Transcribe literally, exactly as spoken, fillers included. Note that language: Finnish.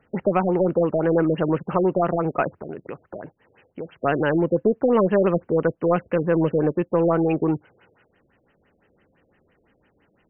ehkä vähän luonteeltaan enemmän semmoista, että halutaan rankaista nyt jostain, jostain näin. Mutta nyt ollaan selvästi otettu askel semmoiseen, että nyt ollaan niin kuin